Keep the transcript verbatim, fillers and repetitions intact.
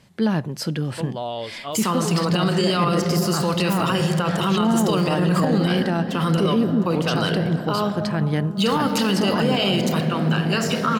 bleiben zu dürfen. Die Frust, Brexit-Meda, der E U-Botschafter in Großbritannien. Ja,